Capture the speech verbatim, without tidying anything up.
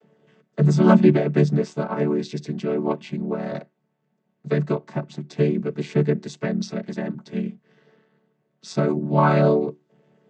And there's a lovely bit of business that I always just enjoy watching where they've got cups of tea, but the sugar dispenser is empty. So while